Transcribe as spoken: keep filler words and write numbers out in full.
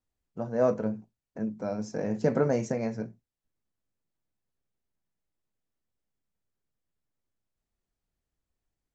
los de otros. Entonces, siempre me dicen eso.